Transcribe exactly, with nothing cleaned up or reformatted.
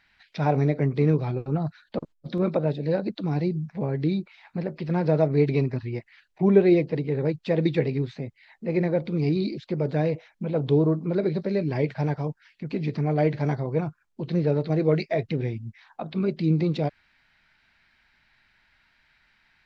चार महीने कंटिन्यू खा लो ना, तो तुम्हें पता चलेगा कि तुम्हारी बॉडी मतलब कितना ज्यादा वेट गेन कर रही है, फूल रही है एक तरीके से भाई, चर्बी चढ़ेगी उससे। लेकिन अगर तुम यही इसके बजाय मतलब दो रोट मतलब एक तो पहले लाइट खाना खाओ, क्योंकि जितना लाइट खाना खाओगे ना उतनी ज्यादा तुम्हारी बॉडी एक्टिव रहेगी। अब तुम भाई तीन तीन चार